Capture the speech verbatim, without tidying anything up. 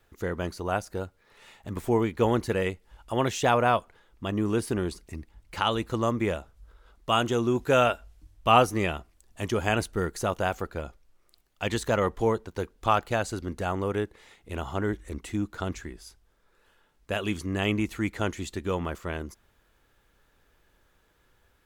Fairbanks, Alaska. And before we get going today, I want to shout out my new listeners in Cali, Colombia, Banja Luka, Bosnia, and Johannesburg, South Africa. I just got a report that the podcast has been downloaded in one hundred two countries. That leaves ninety-three countries to go, my friends.